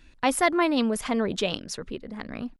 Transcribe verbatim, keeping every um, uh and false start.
I said my name was Henry James, repeated Henry.